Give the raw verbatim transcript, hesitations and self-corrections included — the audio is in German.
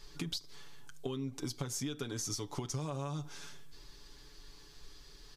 gibst und es passiert, dann ist es so kurz, haha.